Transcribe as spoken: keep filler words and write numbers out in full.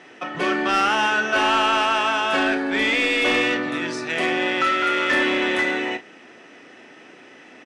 I put my life in His hands.